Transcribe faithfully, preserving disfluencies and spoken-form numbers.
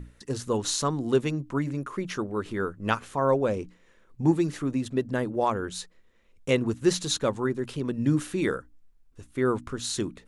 as though some living, breathing creature were here, not far away, moving through these midnight waters. And with this discovery, there came a new fear, the fear of pursuit.